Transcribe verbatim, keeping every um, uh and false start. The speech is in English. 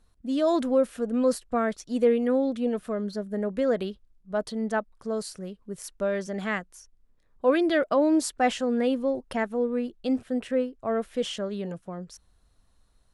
The old were for the most part either in old uniforms of the nobility, buttoned up closely with spurs and hats, or in their own special naval, cavalry, infantry, or official uniforms.